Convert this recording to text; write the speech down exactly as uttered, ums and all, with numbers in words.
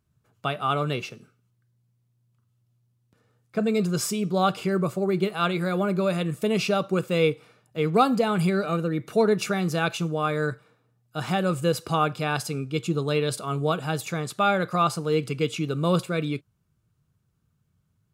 by AutoNation. Coming into the C block here, before we get out of here, I want to go ahead and finish up with a, a rundown here of the reported transaction wire ahead of this podcast and get you the latest on what has transpired across the league to get you the most ready you